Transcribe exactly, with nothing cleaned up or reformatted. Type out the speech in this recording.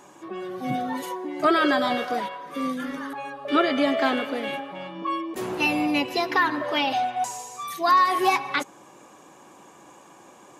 Oh no no no no kwe. More di anka no kwe. En ne ti anka no kwe. Wa hwe